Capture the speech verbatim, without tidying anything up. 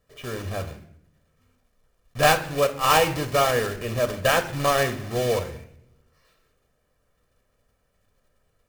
in heaven. That's what I desire in heaven. That's my Roy.